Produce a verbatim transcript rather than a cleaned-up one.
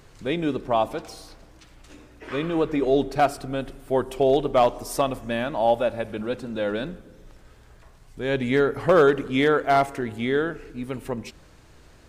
They knew the prophets. They knew what the Old Testament foretold about the Son of Man, all that had been written therein. They had year, heard year after year, even from